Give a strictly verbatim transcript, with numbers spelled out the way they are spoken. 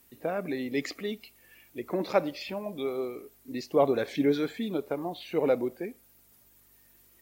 et il explique les contradictions de l'histoire de la philosophie, notamment sur la beauté.